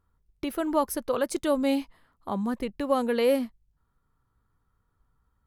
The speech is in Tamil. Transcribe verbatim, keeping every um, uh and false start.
டிபன் பாக்ஸ தொலைச்சிட்டோமே, அம்மா திட்டுவாங்களே.